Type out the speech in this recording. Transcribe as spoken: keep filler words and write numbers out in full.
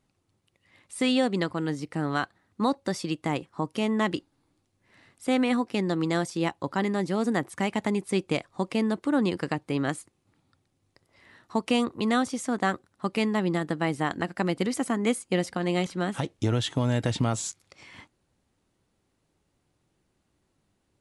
水曜日のこの時間はもっと知りたい保険ナビ。生命保険の見直しやお金の上手な使い方について保険のプロに伺っています。保険見直し相談保険ナビのアドバイザー中亀照久さんです。よろしくお願いします。はい、よろしくお願いいたします。